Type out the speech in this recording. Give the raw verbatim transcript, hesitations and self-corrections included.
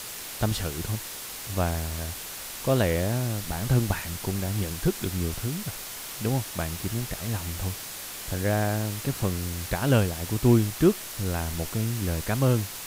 tâm sự thôi. Và có lẽ bản thân bạn cũng đã nhận thức được nhiều thứ rồi, đúng không? Bạn chỉ muốn trải lòng thôi. Thành ra cái phần trả lời lại của tôi trước là một cái lời cảm ơn